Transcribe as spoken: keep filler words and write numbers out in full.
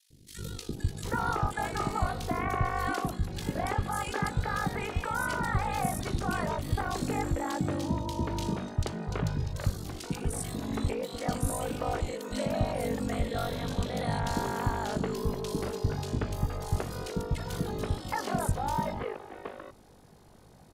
Toda no motel, leva pra casa e corre esse coração quebrado. Esse amor pode ser melhor remunerado.